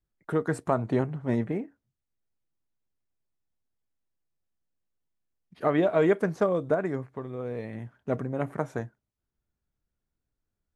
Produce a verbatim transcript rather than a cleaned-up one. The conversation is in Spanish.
Creo que es Panteón, maybe. Había, había pensado Darius por lo de la primera frase.